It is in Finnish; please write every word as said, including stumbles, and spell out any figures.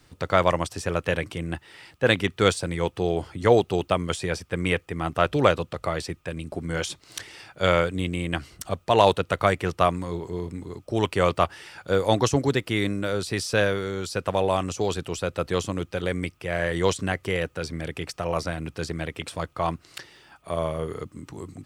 Mutta kai varmasti siellä teidänkin, teidänkin työssäni joutuu, joutuu tämmöisiä sitten miettimään, tai tulee totta kai sitten niin kuin myös ö, niin, niin, palautetta kaikilta ö, kulkijoilta. Ö, onko sun kuitenkin siis se, se tavallaan suositus, että jos on nyt lemmikkiä ja jos näkee, että esimerkiksi tällaiseen nyt esimerkiksi vaikka